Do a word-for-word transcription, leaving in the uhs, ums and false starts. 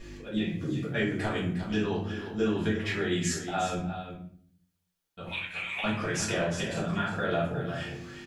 you know, you're overcoming little little victories, um, micro scale to the macro level.